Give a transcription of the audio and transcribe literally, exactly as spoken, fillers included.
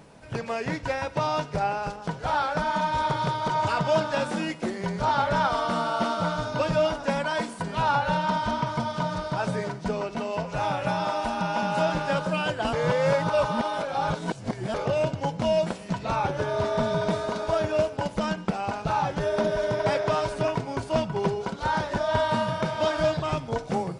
ìmọ̀ yìí jẹ́ bọ́ọ̀gà. rárá. àbó ń jẹ síìkì. rárá. bóyá ó ń jẹ ráìsì. rárá. a sì ń jọ lọ. rárá. tó ń jẹ fúráìdà. èèkó. ó mu kóòkì. láàyè. bóyá ó mu fáńtà. láàyè. ẹgbọ́n só mu sóbò. láàyè. bóyá ó má mu kùn.